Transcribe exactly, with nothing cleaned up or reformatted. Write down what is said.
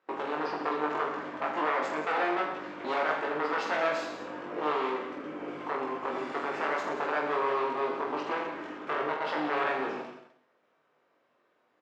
Teníamos un polígrafo activo bastante grande y ahora tenemos dos salas eh, con, con un potencial bastante grande de, de combustión, pero no son muy grandes.